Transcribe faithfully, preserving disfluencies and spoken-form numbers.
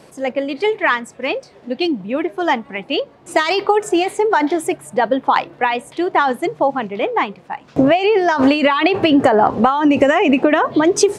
It's like a little transparent, looking beautiful and pretty. Saree code C S M one two six five five. Price two thousand four hundred ninety-five. Very lovely Rani pink color. Baagundi kada idi kuda manchi